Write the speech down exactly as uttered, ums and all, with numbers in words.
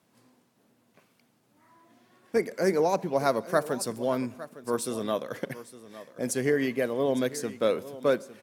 I think, I think a lot of people have a preference of one versus another. And so here you get a little mix of both. But